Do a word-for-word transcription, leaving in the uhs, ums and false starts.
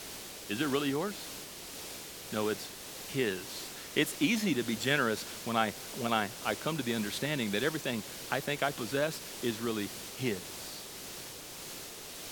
Is it really yours? No, it's his. It's easy to be generous when I when I, I come to the understanding that everything I think I possess is really his.